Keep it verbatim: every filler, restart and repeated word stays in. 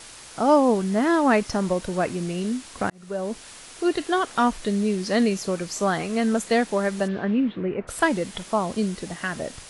"Oh, now I tumble to what you mean," cried Will, who did not often use any sort of slang, and must therefore have been unusually excited to fall into the habit.